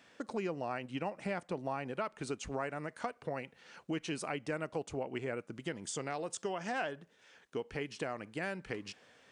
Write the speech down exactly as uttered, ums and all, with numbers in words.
perfectly aligned. You don't have to line it up because it's right on the cut point, which is identical to what we had at the beginning. So now let's go ahead, go page down again, page